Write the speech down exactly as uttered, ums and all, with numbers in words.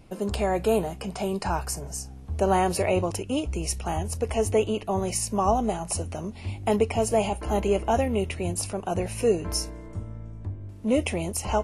and carrageenan contain toxins. The lambs are able to eat these plants because they eat only small amounts of them and because they have plenty of other nutrients from other foods. Nutrients help